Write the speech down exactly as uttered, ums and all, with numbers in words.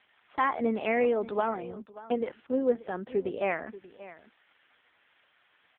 sat in an aerial dwelling, and it flew with them through the air.